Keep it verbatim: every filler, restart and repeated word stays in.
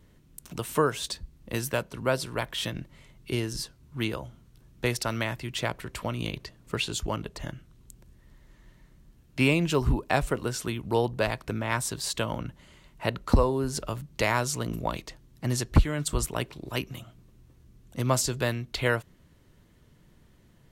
The first is that the resurrection is real, based on Matthew chapter twenty-eight, verses one to ten. The angel who effortlessly rolled back the massive stone had clothes of dazzling white, and his appearance was like lightning. It must have been terrifying.